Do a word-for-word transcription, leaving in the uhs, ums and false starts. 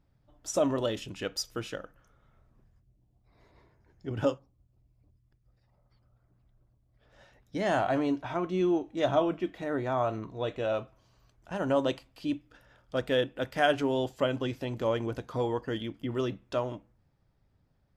some relationships for sure. It would help. Yeah, I mean, how do you, yeah, how would you carry on like a, I don't know, like keep like a, a casual, friendly thing going with a coworker you, you really don't